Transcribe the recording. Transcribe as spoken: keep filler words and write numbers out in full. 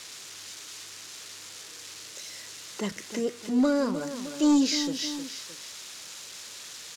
Так ты мало пишешь.